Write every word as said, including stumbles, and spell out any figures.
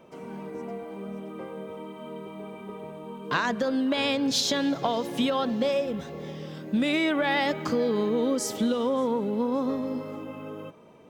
At the mention of your name, miracles flow.